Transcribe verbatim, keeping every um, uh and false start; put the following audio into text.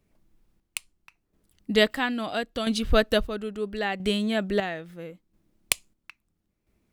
Ɖeka nɔ etɔ̃ dzi ƒe teƒeɖoɖo blaade nye blaeve.